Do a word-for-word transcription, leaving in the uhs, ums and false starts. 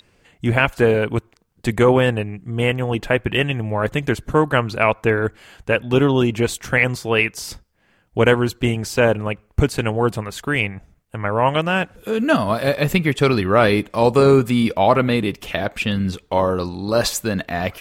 you have to with to go in and manually type it in anymore. I think there's programs out there that literally just translates whatever's being said and like puts it in words on the screen. Am I wrong on that? Uh, no, I, I think you're totally right. Although the automated captions are less than accurate